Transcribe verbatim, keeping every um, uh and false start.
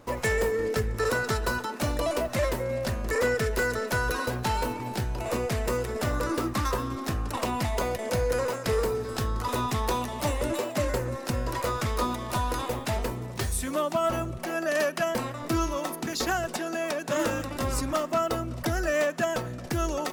Simavarım kıleden, kılıf kışa çıleden. Simavarım